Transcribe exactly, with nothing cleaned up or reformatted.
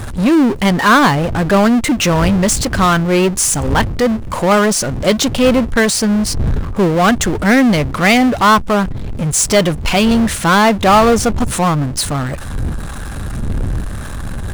You and I are going to join Mister Conread's selected chorus of educated persons who want to earn their grand opera instead of paying five dollars a performance for it.